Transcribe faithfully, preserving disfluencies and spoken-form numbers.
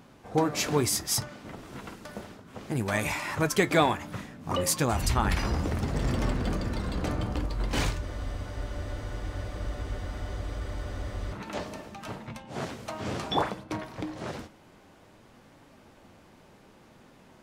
Poor choices. Anyway, let's get going, while we still have time.